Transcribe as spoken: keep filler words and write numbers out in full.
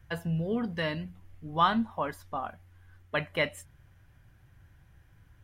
has more than one horsepower, but gets